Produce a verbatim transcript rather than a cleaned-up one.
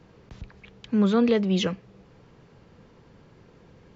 музон для движа